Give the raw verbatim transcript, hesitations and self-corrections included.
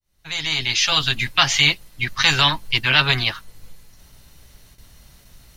Révéler les choses du passé, du présent et de l'avenir.